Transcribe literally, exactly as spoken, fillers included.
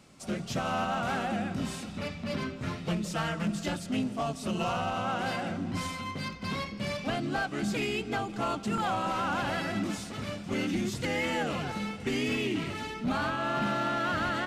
The chimes, when sirens just mean false alarms, when lovers heed no call to arms, will you still be mine?